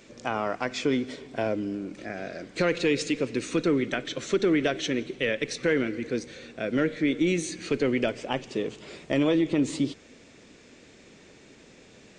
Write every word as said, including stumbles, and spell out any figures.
are actually um, uh, characteristic of the photo reduction, of photo reduction uh, experiment, because uh, mercury is photoredox active. And what you can see